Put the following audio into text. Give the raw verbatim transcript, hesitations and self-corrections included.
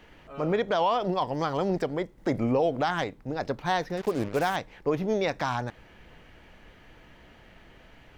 มันไม่ได้แปลว่ามึงออกกำลังแล้วมึงจะไม่ติดโรคได้มึงอาจจะแพร่เชื้อให้คนอื่นก็ได้โดยที่ไม่มีอาการ